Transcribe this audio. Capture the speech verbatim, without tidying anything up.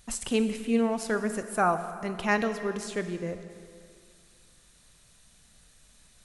Next came the funeral service itself, and candles were distributed.